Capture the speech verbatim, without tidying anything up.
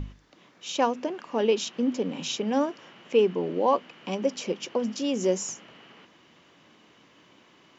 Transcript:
Shelton College International, Faber Walk and the Church of Jesus.